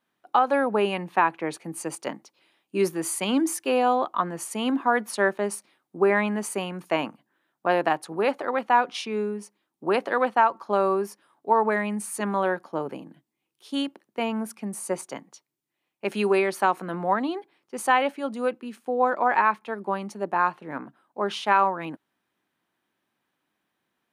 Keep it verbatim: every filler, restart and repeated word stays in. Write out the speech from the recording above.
other weigh-in factors consistent. Use the same scale on the same hard surface, wearing the same thing, whether that's with or without shoes, with or without clothes, or wearing similar clothing. Keep things consistent. If you weigh yourself in the morning, decide if you'll do it before or after going to the bathroom or showering